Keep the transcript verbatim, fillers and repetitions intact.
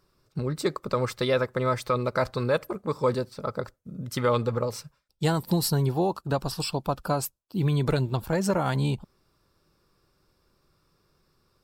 мультик, потому что я так понимаю, что он на Cartoon Network выходит, а как до тебя он добрался? Я наткнулся на него, когда послушал подкаст имени Брэндона Фрейзера. Они